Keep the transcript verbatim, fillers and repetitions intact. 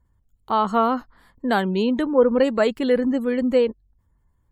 ஆஹா, நான் மீண்டும் ஒருமுறை பைக்கிலிருந்து விழுந்தேன்.